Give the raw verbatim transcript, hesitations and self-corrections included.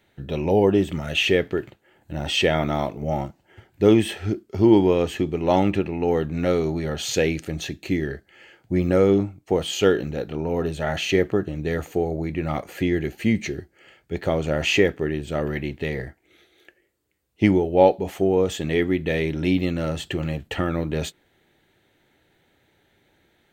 The Lord is my shepherd, and I shall not want. Those who, who of us who belong to the Lord know we are safe and secure. We know for certain that the Lord is our shepherd, and therefore we do not fear the future, because our shepherd is already there. He will walk before us in every day, leading us to an eternal destination.